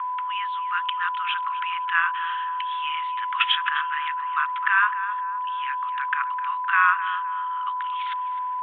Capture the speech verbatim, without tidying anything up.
Tu jest z uwagi na to, że kobieta jest postrzegana jako matka, jako taka opoka, ognisko.